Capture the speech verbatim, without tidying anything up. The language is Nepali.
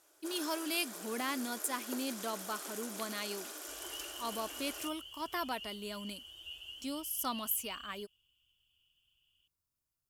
तिमीहरूले घोडा नचाहिने डब्बाहरू बनायौ। अब पेट्रोल कताबाट ल्याउने? त्यो समस्या आयो।